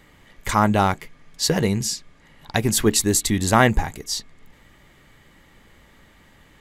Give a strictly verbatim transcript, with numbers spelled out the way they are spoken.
Condoc settings, I can switch this to design packets.